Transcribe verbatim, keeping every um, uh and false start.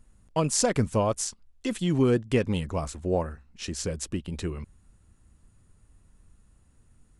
"On second thoughts, if you would get me a glass of water," she said, speaking to him.